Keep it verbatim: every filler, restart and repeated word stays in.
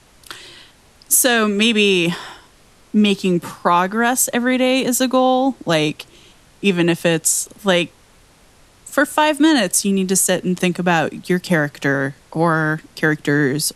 So maybe making progress every day is a goal. Like, even if it's like for five minutes, you need to sit and think about your character or characters